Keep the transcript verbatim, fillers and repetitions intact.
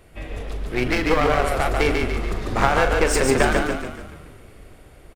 विधि द्वारा स्थापित भारत के संविधान